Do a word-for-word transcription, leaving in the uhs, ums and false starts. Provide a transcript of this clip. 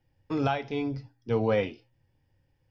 Lighting the Way